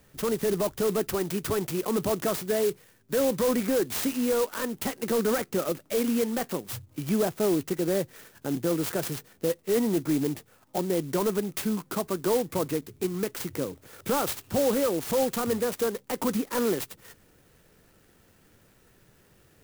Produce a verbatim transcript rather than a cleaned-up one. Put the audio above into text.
twenty-third of October twenty twenty. On the podcast today, Bill Brodie-Good, C E O and Technical Director of Alien Metals, U F Os ticker there, and Bill discusses their earning agreement on their Donovan two copper gold project in Mexico. Plus, Paul Hill, full-time investor and equity analyst,